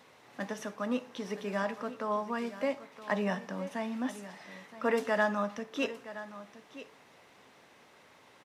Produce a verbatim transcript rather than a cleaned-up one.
またそこに気づきがあることを覚えてありがとうございます。これからの時